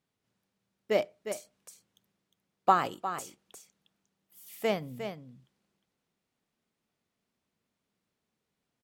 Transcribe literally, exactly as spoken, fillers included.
bit, bit, bite, bite, fin, fin.